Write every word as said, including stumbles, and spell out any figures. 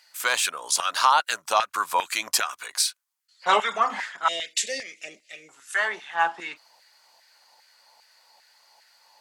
Professionals on hot and thought-provoking topics. Hello, everyone. Uh, today I'm, I'm very happy